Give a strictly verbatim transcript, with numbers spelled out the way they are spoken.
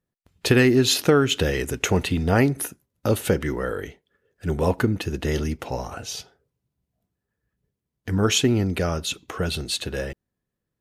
Today is Thursday, the twenty-ninth of February, and welcome to the Daily Pause. Immersing in God's presence today,